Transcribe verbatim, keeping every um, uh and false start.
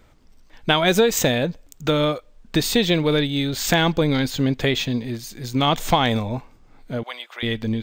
Now, as I said, the decision whether to use sampling or instrumentation is, is not final uh, when you create the new